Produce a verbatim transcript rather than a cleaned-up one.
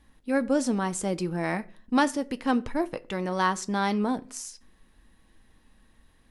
Your bosom, I said to her, must have become perfect during the last nine months.